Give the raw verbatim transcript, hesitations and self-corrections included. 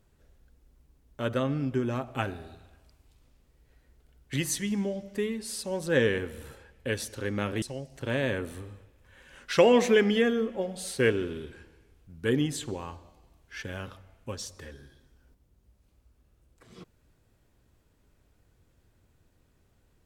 Adam de la Halle. J'y suis monté sans Ève, Estre et Marie sans trêve. Change le miel en sel, béni soit, cher hostel.